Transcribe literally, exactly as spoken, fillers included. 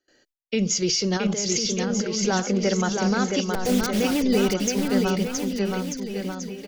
Inzwischen hat er sich den Grundlagen der Mathematik und Mengenlehre zugewandt.